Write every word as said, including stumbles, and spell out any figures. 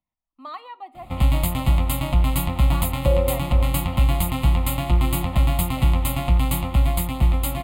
Mayabazar